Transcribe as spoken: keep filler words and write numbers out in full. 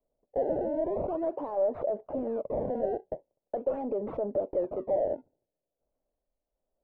The summer palace of King Canute, abandoned some decades ago.